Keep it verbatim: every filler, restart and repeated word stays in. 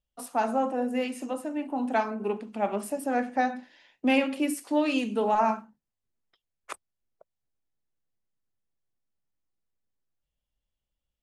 com as outras, e aí se você não encontrar um grupo para você, você vai ficar meio que excluído lá.